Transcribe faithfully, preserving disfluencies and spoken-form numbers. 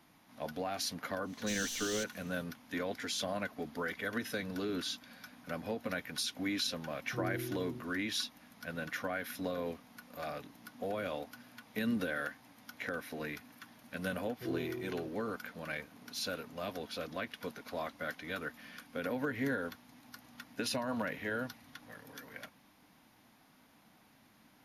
I'll blast some carb cleaner through it, and then the ultrasonic will break everything loose. And I'm hoping I can squeeze some uh, Tri-Flow grease and then Tri-Flow uh, oil in there carefully, and then hopefully it'll work when I set it level, because I'd like to put the clock back together. But over here, this arm right here, where, where are we at?